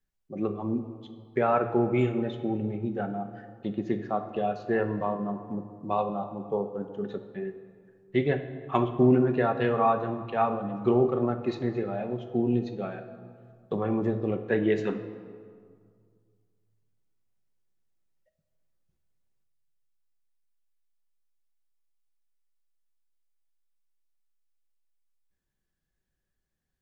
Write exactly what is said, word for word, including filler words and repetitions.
मतलब हम प्यार को भी हमने स्कूल में ही जाना कि किसी के साथ क्या से हम भावनात्मक भावनात्मक तौर पर जुड़ सकते हैं। ठीक है, हम स्कूल में क्या थे और आज हम क्या बने, ग्रो करना किसने सिखाया? वो स्कूल ने सिखाया। तो भाई मुझे तो लगता है ये सब।